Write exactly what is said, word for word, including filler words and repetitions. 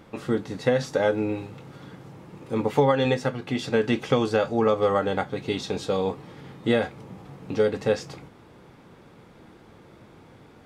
through the test, and, and before running this application I did close out all other running applications. So yeah, enjoy the test.